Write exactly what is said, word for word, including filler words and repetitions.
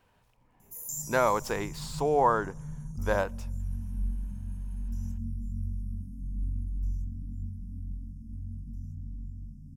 No, it's a sword that